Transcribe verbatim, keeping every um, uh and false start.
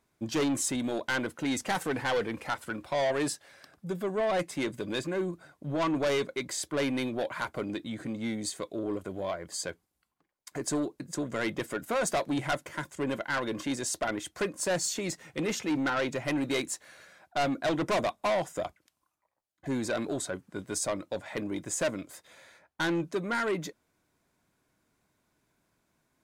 Jane Seymour, Anne of Cleves, Catherine Howard and Catherine Parr is the variety of them. There's no one way of explaining what happened that you can use for all of the wives. So It's all it's all very different. First up, we have Catherine of Aragon. She's a Spanish princess. She's initially married to Henry the Eighth's um, elder brother, Arthur, who's um, also the, the son of Henry the Seventh. And the marriage